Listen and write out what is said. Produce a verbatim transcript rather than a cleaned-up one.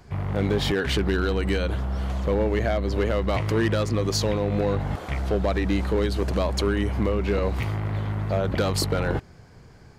and this year it should be really good. But what we have is we have about three dozen of the Soar No More full body decoys with about three Mojo uh, dove spinner.